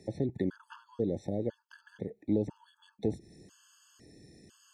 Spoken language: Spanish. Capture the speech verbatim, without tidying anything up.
Es el primero de la saga Los movimientos